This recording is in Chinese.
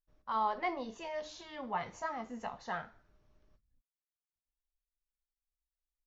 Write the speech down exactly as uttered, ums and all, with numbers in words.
哦，那你现在是晚上还是早上？